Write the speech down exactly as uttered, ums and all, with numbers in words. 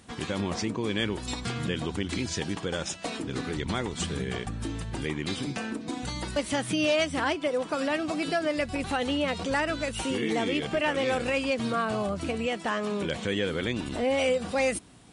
Estamos a cinco de enero del dos mil quince, vísperas de los Reyes Magos. Eh, Lady Lucy. Pues así es. Ay, tenemos que hablar un poquito de la Epifanía. Claro que sí, sí la víspera de los Reyes Magos. Qué día tan... La estrella de Belén. Eh, pues...